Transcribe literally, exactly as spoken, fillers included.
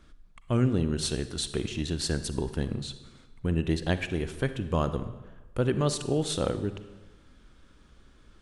Only recede the species of sensible things when it is actually affected by them, but it must also re